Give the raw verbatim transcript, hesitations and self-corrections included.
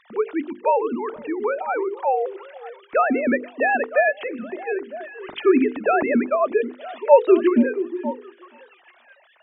which we can call in order to do what I would call dynamic static matching. So you get the dynamic object also doing this.